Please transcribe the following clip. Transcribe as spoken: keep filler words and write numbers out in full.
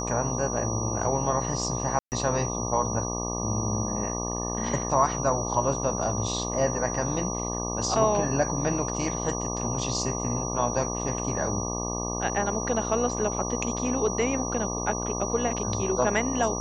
الكلام ده، لان اول مره احس ان في حد شبهي في الحوار ده، إن حته واحده وخلاص ببقى مش قادر اكمل. بس ممكن اه اللي اكل منه كتير حته رموش الست دي، ممكن اقعد اكل فيها كتير قوي. انا ممكن اخلص لو حطيت لي كيلو قدامي، ممكن أكل اكل أكل لك الكيلو بالظبط. كمان لو